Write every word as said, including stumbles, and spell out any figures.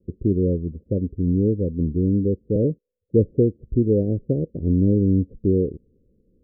to Peter over the seventeen years I've been doing this show. Just search Peter Alsop on Northern Spirit